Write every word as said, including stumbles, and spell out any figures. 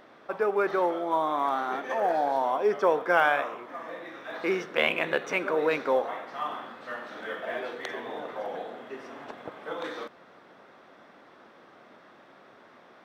The widow one. Oh, it's okay. He's banging the Tinkle Winkle.